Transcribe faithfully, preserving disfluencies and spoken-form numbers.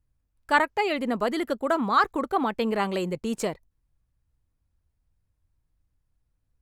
கரெக்ட்டா எழுதின பதிலுக்கு கூட மார்க் குடுக்க மாட்டேங்கிறாங்களே இந்த டீச்சர்.